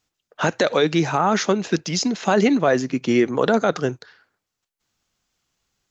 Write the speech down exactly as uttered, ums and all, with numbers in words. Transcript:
Hat der EuGH schon für diesen Fall Hinweise gegeben, oder Katrin?